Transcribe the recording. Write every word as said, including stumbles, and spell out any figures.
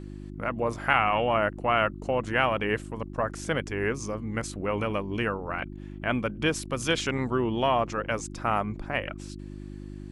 That was how I acquired cordiality for the proximities of Miss Willilla Learrat, and the disposition grew larger as time passed.